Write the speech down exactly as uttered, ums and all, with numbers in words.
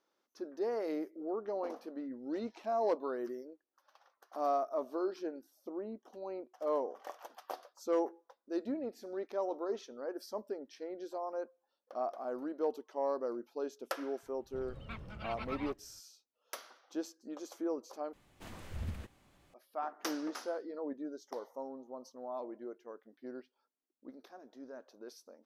Today, we're going to be recalibrating uh, a version three point oh. So they do need some recalibration, right? If something changes on it, uh, I rebuilt a carb, I replaced a fuel filter, uh, maybe it's just, you just feel it's time. A factory reset, you know, we do this to our phones once in a while, we do it to our computers. We can kind of do that to this thing.